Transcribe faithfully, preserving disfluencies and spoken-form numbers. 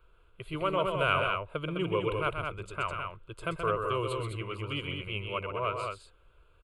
If he went off now, heaven knew what would happen to the town, the temper of those whom he was leaving being what it was.